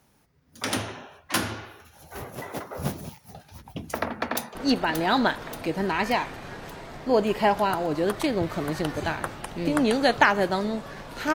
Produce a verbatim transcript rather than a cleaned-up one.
一板两满给他拿下，落地开花，我觉得这种可能性不大。嗯、丁宁在大赛当中，他